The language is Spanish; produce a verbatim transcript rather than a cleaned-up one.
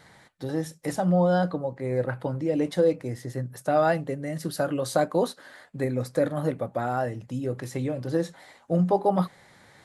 Entonces, esa moda como que respondía al hecho de que se sen- estaba en tendencia a usar los sacos de los ternos del papá, del tío, qué sé yo. Entonces, un poco más